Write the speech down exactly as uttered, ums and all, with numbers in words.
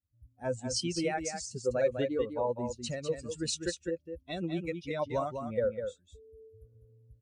As you see, the access to the live video of all these channels is restricted, and we get geo blocking errors.